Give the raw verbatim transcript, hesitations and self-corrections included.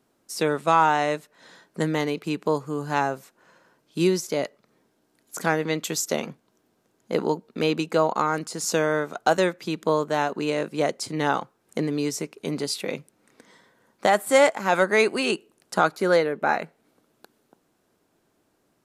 survive the many people who have used it. It's kind of interesting. It will maybe go on to serve other people that we have yet to know in the music industry. That's it. Have a great week. Talk to you later. Bye.